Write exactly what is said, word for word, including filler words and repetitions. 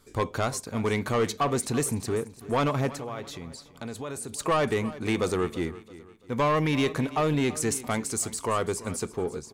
podcast and would encourage others to listen to it, why not head to iTunes and, as well as subscribing, leave us a review. Novara Media can only exist thanks to subscribers and supporters.